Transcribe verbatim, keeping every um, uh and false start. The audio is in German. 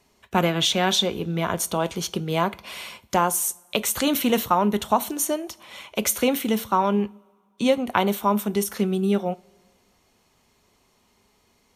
bei der Recherche eben mehr als deutlich gemerkt, dass extrem viele Frauen betroffen sind, extrem viele Frauen irgendeine Form von Diskriminierung